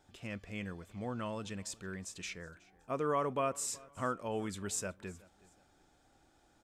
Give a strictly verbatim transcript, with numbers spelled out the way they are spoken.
campaigner with more knowledge and experience to share. Other Autobots aren't always receptive.